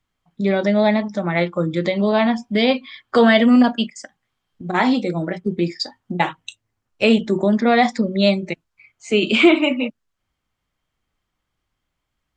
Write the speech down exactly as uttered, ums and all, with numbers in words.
Yo no tengo ganas de tomar alcohol, yo tengo ganas de comerme una pizza. Vas y te compras tu pizza. Ya. Ey, tú controlas tu mente. Sí.